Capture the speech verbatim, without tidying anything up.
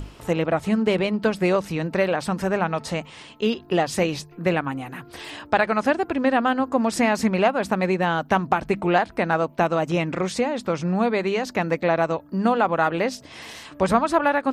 celebración de eventos de ocio entre las once de la noche y las seis de la mañana. Para conocer de primera mano cómo se ha asimilado esta medida tan particular que han adoptado allí en Rusia, estos nueve días que han declarado no laborables, pues vamos a hablar a